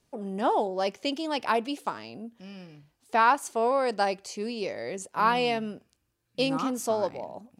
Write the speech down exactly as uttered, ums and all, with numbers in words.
know, like thinking like I'd be fine. Mm. Fast forward like two years, mm. I am inconsolable.